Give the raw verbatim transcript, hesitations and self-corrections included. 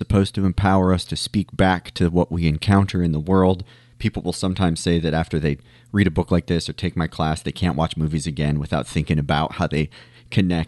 supposed to empower us to speak back to what we encounter in the world. People will sometimes say that after they read a book like this or take my class, they can't watch movies again without thinking about how they connect